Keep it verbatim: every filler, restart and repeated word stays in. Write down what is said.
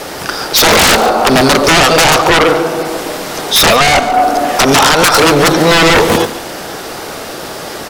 Sholat sama mertua nggak akur, sholat sama anak ribut mulu,